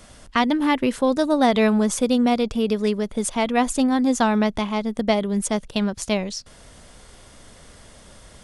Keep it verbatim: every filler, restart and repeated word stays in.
Adam had refolded the letter and was sitting meditatively with his head resting on his arm at the head of the bed when Seth came upstairs.